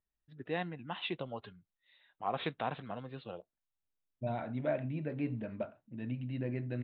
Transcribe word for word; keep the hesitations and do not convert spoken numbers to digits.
بتعمل محشي طماطم. معرفش انت عارف المعلومه دي ولا لا؟ لا دي بقى جديدة جدا بقى، ده دي جديدة جدا